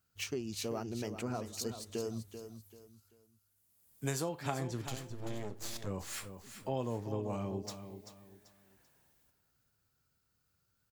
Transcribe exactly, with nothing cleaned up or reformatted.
trees around the mental health system. There's all kinds of just weird stuff all over the world.